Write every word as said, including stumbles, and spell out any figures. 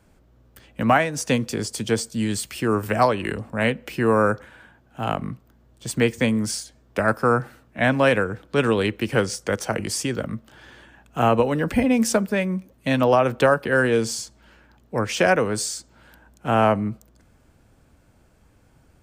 And my instinct is to just use pure value, right? Pure, um, just make things darker and lighter, literally, because that's how you see them. Uh, but when you're painting something in a lot of dark areas or shadows, um,